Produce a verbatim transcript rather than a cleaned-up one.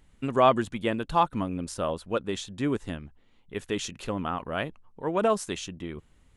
And the robbers began to talk among themselves what they should do with him, if they should kill him outright, or what else they should do.